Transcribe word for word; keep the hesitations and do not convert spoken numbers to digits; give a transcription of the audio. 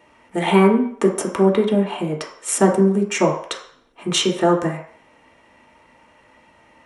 The hand that supported her head suddenly dropped, and she fell back.